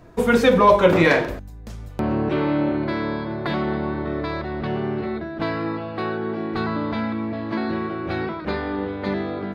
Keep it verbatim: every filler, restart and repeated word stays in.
फिर से ब्लॉक कर दिया है।